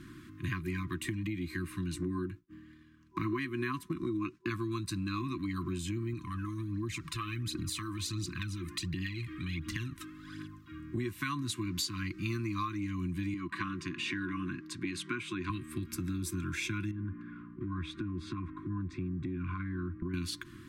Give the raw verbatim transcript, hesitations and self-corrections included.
and have the opportunity to hear from His Word. By way of announcement, we want everyone to know that we are resuming our normal worship times and services as of today, May tenth. We have found this website and the audio and video content shared on it to be especially helpful to those that are shut in or are still self-quarantined due to higher risk.